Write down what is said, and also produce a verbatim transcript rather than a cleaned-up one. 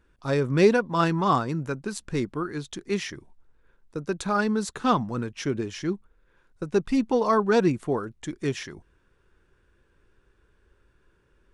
I have made up my mind that this paper is to issue, that the time has come when it should issue, that the people are ready for it to issue.